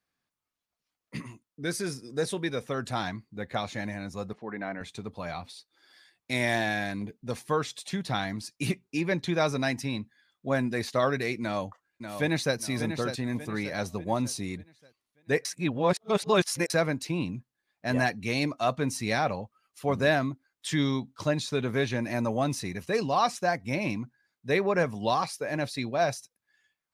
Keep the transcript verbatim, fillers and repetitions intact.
this is this will be the third time that Kyle Shanahan has led the 49ers to the playoffs. And the first two times, even two thousand nineteen, when they started eight and oh, no, finished that no, season finished thirteen that, and three as the one that, seed. They he was supposed to lose seventeen, and yeah. that game up in Seattle for mm-hmm. them to clinch the division and the one seed. If they lost that game, they would have lost the N F C West.